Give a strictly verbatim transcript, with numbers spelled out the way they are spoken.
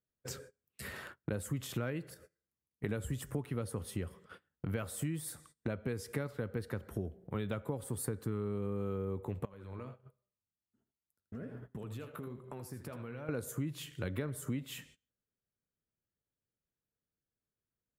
la Switch Lite et la Switch Pro qui va sortir, versus la P S quatre et la P S quatre Pro. On est d'accord sur cette euh, comparaison-là? Ouais. Pour dire qu'en ces termes-là, la Switch, la gamme Switch,